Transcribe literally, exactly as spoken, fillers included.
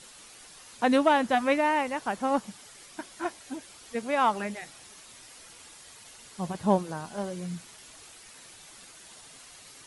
อนุบาลจำไม่ได้นะขอโทษนึกไม่ออกเลยเนี่ยอ๋อประถมเหรอเออยัง